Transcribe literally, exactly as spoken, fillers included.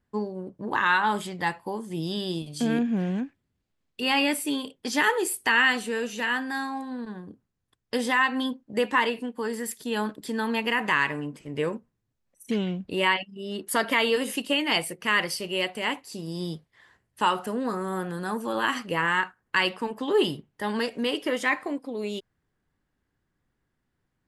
o, o auge da Covid. Uhum. E aí, assim, já no estágio, eu já não. Eu já me deparei com coisas que, eu, que não me agradaram, entendeu? Sim. E aí. Só que aí eu fiquei nessa, cara, cheguei até aqui, falta um ano, não vou largar. Aí concluí. Então, me- meio que eu já concluí